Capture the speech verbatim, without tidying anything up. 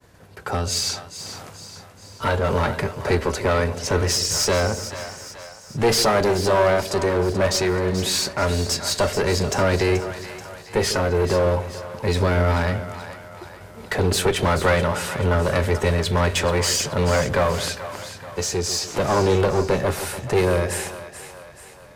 because I don't like people to go in. So this uh, this side of the door I have to deal with messy rooms and stuff that isn't tidy. This side of the door is where I can switch my brain off and know that everything is my choice and where it goes. This is the only little bit of the earth